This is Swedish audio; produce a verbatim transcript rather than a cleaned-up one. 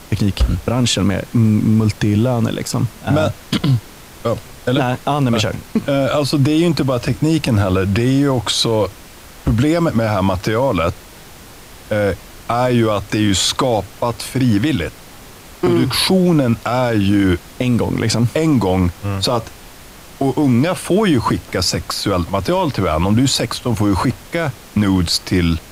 teknikbranschen med multilöner liksom. Men, ja, eller? Nej, ja, nej, men kör. Alltså det är ju inte bara tekniken heller, det är ju också problemet med det här materialet eh, är ju att det är ju skapat frivilligt. Mm. Produktionen är ju en gång liksom. En gång, mm. så att och unga får ju skicka sexuellt material till varandra. Om du är sexton får ju skicka nudes till